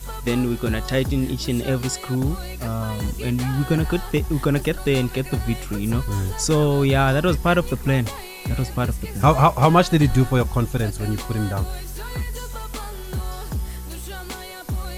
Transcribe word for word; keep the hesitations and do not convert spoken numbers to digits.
Then we're gonna tighten each and every screw, um, and we're gonna get there, we're gonna get there and get the victory, you know. Right. So yeah, that was part of the plan. That was part of the plan. How, how how much did it do for your confidence when you put him down?